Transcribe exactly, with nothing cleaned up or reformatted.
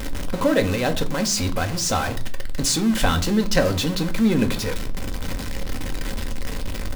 Accordingly, I took my seat by his side, and soon found him intelligent and communicative.